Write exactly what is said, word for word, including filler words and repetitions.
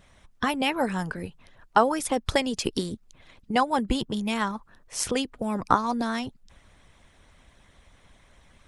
I never hungry. Always had plenty to eat. No one beat me now. Sleep warm all night.